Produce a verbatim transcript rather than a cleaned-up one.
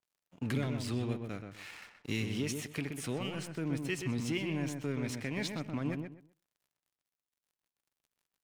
грамм золота. И есть коллекционная стоимость, есть музейная стоимость. Конечно, от монет